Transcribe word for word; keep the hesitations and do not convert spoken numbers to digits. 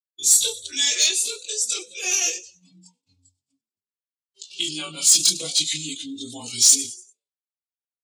S'il te plaît, s'il te plaît, s'il te plaît. Il y a un merci tout particulier que nous devons adresser